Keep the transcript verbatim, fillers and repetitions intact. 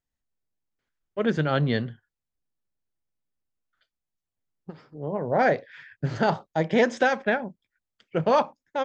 What is an onion? All right. Well, I can't stop now. Oh,